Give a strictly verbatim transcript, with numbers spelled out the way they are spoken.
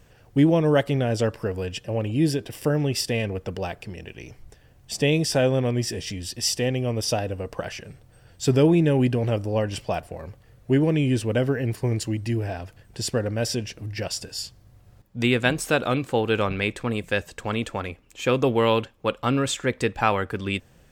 We want to recognize our privilege and want to use it to firmly stand with the Black community. Staying silent on these issues is standing on the side of oppression. So though we know we don't have the largest platform, we want to use whatever influence we do have to spread a message of justice. The events that unfolded on May twenty-fifth, twenty twenty, showed the world what unrestricted power could lead.